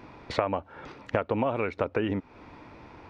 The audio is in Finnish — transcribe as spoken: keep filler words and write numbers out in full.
sama. Ja että on mahdollista, että ihmiset